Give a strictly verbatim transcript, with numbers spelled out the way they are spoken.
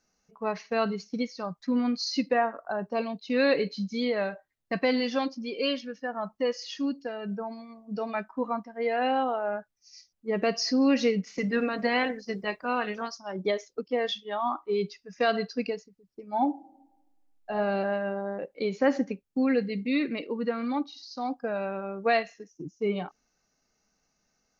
des coiffeurs, des stylistes, genre, tout le monde super euh, talentueux, et tu dis, euh, t'appelles les gens, tu dis, hé, je veux faire un test shoot euh, dans mon, dans ma cour intérieure, il n'y a pas de sous, j'ai ces deux modèles, vous êtes d'accord? Et les gens sont là, yes, ok, je viens, et tu peux faire des trucs assez facilement. Euh, et ça, c'était cool au début, mais au bout d'un moment, tu sens que, ouais, c'est, c'est, c'est un-